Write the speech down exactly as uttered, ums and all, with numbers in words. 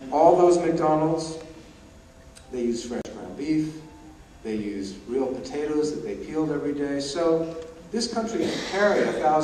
All those McDonald's, they use fresh ground beef, they use real potatoes that they peeled every day. So this country can carry a thousand